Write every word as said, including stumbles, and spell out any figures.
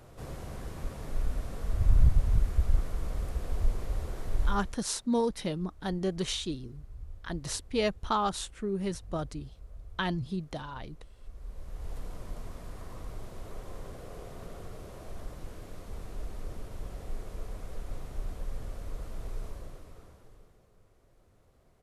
Arthur smote him under the shield, and the spear passed through his body, and he died.